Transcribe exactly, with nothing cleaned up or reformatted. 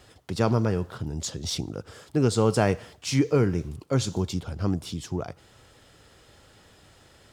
比较慢慢有可能成型了。那个时候在 G 二十 二十国集团他们提出来，